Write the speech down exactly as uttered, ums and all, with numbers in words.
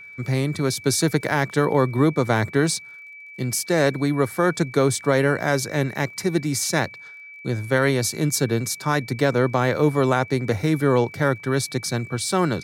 campaign to a specific actor or group of actors. Instead, we refer to Ghostwriter as an activity set, with various incidents tied together by overlapping behavioral characteristics and personas.